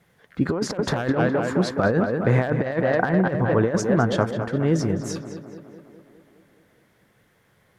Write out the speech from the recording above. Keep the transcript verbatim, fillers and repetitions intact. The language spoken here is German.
Die größte Abteilung Fußball beherbergt eine der populärsten Mannschaften Tunesiens.